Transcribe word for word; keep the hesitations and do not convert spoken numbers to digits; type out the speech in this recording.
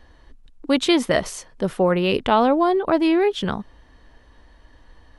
Which is this, the forty-eight dollar one or the original?